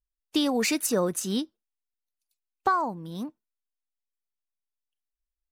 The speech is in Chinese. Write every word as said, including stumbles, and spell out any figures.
第五十九集，报名。